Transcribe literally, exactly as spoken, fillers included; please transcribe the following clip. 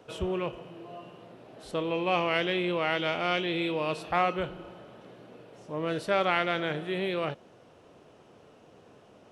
رسوله صلى الله عليه وعلى آله وأصحابه ومن سار على نهجه.